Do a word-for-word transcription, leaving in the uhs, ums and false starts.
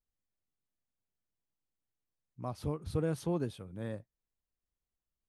まあ、そ、それはそうでしょうね。